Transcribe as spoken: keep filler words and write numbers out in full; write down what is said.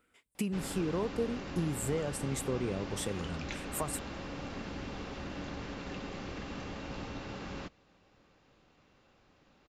την χειρότερη ιδέα στην ιστορία, όπως έλεγαν. Fast...